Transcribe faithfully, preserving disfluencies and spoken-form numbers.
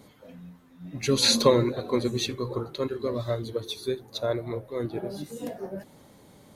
Joss Stone akunze gushyirwa ku rutonde rw'abahanzi bakize cyane mu Bwongereza.